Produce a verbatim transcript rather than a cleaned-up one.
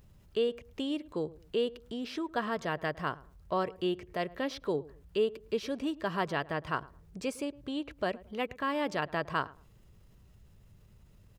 एक तीर को एक ईशु कहा जाता था और एक तरकश को एक इशुधि कहा जाता था जिसे पीठ पर लटकाया जाता था।